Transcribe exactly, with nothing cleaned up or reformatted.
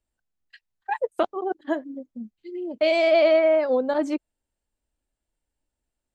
そうなんですね。ええ、同じ